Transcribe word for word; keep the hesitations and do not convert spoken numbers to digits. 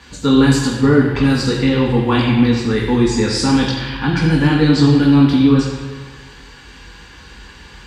The Leicester bird clears the air over why he missed the O A C S summit, and Trinidadians holding on to U S